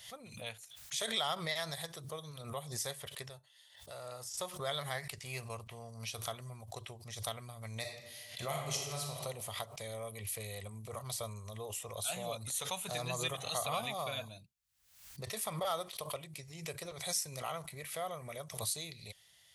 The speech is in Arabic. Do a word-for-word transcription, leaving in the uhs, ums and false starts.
من الآخر بشكل عام يعني حتة برضه إن الواحد يسافر كده. آه، السفر بيعلم حاجات كتير برضه، مش هتعلمها من الكتب، مش هتعلمها من النت. الواحد بيشوف ناس مختلفة حتى يا راجل، في لما بيروح مثلا الأقصر ايوه، أسوان. ثقافة آه، الناس ما دي بيروح بتأثر عليك آه فعلا. بتفهم بقى عادات وتقاليد جديدة كده، بتحس إن العالم كبير فعلا ومليان تفاصيل.